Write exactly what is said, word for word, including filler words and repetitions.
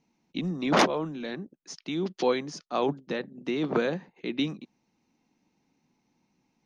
In Newfoundland, Steve points out that they were heading